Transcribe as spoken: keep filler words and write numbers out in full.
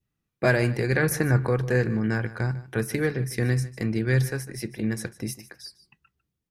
Para integrarse en la corte del monarca, recibe lecciones en diversas disciplinas artísticas.